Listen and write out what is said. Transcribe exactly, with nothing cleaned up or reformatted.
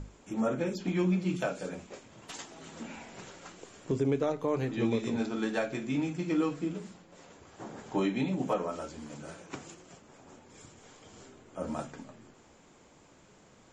ये मर गए, इसमें योगी जी क्या करें? तो जिम्मेदार कौन है? योगी जी ने तो ले जाके दी नहीं थी कि लोग पी लो। कोई भी नहीं, ऊपर वाला जिम्मेदार है, परमात्मा।